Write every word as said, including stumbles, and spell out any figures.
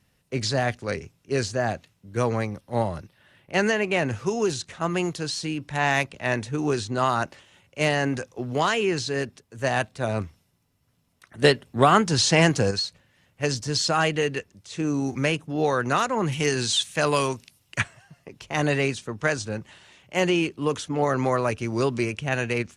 exactly is that going on? And then again, who is coming to C PAC and who is not? And why is it that uh, that Ron DeSantis has decided to make war not on his fellow candidates for president, and he looks more and more like he will be a candidate